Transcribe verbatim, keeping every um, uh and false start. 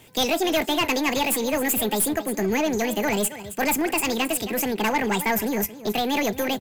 que el régimen de Ortega también habría recibido unos sesenta y cinco punto nueve millones de dólares por las multas a migrantes que cruzan Nicaragua rumbo a Estados Unidos entre enero y octubre